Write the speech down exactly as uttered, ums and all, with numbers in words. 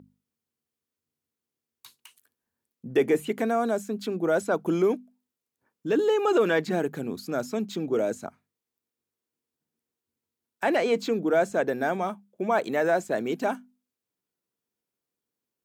Da gaske Kanawa na son cin gurasa kullum? Lallai mazauna jihar Kano suna son cin gurasa. Ana iya cin gurasa da nama, kuma a ina za a same ta?